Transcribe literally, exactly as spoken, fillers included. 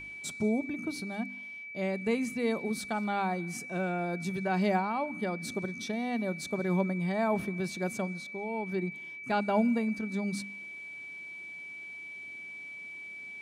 públicos, né? É, desde os canais uh, de vida real, que é o Discovery Channel, o Discovery Home and Health, Investigação Discovery, cada um dentro de um